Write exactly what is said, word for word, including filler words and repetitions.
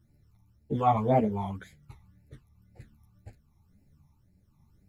A lot, a lot of logs.